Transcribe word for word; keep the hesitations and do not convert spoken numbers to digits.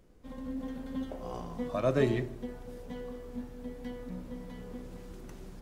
Aa, para da iyi.